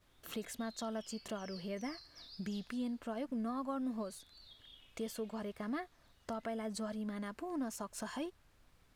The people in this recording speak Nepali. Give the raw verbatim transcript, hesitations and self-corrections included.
फ्लिक्समा चलचित्रहरू हेर्दा भिपिएन प्रयोग नगर्नुहोस्। त्यसो गरेकामा तपाईँलाई जरिमाना पो हुन सक्छ है।